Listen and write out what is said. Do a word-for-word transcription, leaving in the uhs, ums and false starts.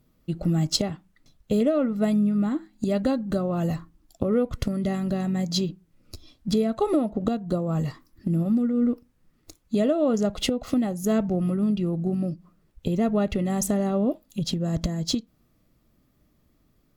ku makya era oluvannyuma yagaggawala olw'okutundanga amagi. Gye yakoma okugaggawala n'omululu. Yalowooza ku ky'okufuna zaabu omulundi ogumu era bw'atyo n'asalawo ekibaata akitta.